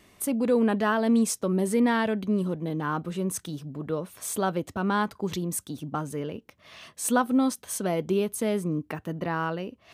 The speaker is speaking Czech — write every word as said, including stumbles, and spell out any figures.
budou nadále místo Mezinárodního dne náboženských budov slavit památku římských bazilik, slavnost své diecézní katedrály